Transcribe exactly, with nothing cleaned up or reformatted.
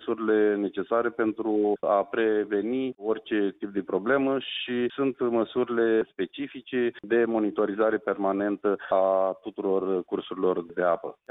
măsurile necesare pentru a preveni orice tip de problemă și sunt măsurile specifice de monitorizare permanentă a tuturor cursurilor de apă.